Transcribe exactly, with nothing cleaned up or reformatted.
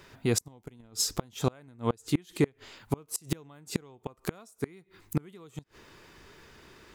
Я снова принес панчлайны, новостишки. Вот сидел, монтировал подкаст и увидел очень...